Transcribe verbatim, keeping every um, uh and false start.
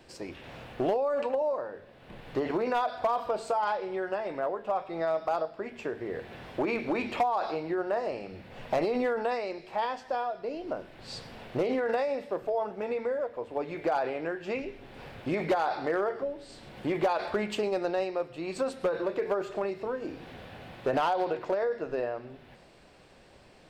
See, Lord, Lord, did we not prophesy in your name? Now we're talking about a preacher here. We, we taught in your name, and in your name cast out demons. And in your names performed many miracles. Well, you've got energy, you've got miracles, you've got preaching in the name of Jesus, but look at verse twenty-three. Then I will declare to them,